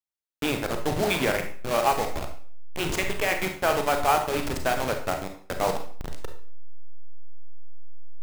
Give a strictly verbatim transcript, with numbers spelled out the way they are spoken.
Niin, katsottu huijari, joo, avokaa. Niin se mikään kyttäily, vaikka antoi itsestään olettaa, niin kautta.